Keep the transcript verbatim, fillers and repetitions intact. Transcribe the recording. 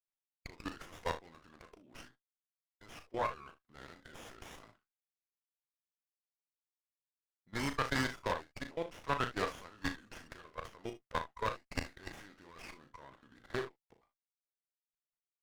non riesco a farlo una fine da cui squadra nel senso niitä ei kaikki ole strategiassa hyvin yksinkertaista, mutta kaikki ei silti ole suinkaan hyvin helppoa.